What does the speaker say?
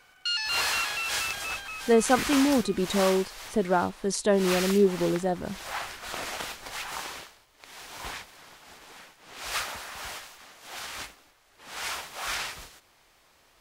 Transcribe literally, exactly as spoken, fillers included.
"There's something more to be told," said Ralph, as stony and immovable as ever.